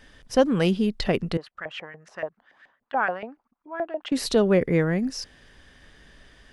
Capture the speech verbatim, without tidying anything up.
Suddenly he tightened his pressure and said, "Darling, why don't you still wear earrings?"